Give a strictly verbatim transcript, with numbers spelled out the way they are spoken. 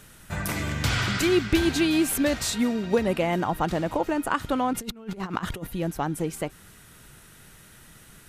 Die Bee Gees mit You Win Again auf Antenne Koblenz achtundneunzig Komma null. Wir haben acht Uhr vierundzwanzig Sekunden.